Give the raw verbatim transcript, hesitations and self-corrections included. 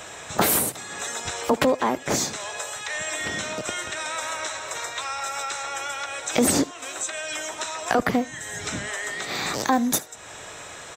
Oppo X is okay, and